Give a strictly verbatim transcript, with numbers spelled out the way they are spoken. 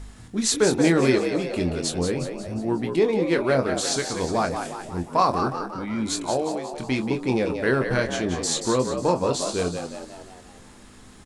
We spent nearly a week in this way, and were beginning to get rather sick of the life, when Father, who used always to be looking at a bare patch in the scrub above us, said,